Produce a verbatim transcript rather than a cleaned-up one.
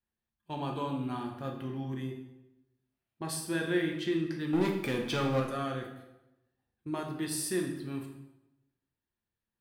O Madonna ta' doluri, ma stwerrejtx int li mnikked ġewwa darek, ma tbissimt minn